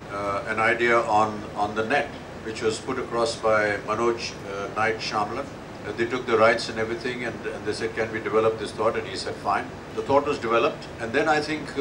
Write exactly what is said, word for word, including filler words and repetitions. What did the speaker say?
uh, an idea on, on the net, which was put across by Manoj uh, Knight Shamlan. Uh, they took the rights and everything, and, and they said, can we develop this thought? And he said, fine. The thought was developed, and then I think